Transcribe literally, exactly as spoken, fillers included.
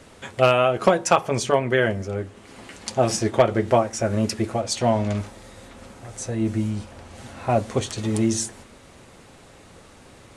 Uh, quite tough and strong bearings. Uh, obviously quite a big bike, so they need to be quite strong, and I'd say you'd be hard pushed to do these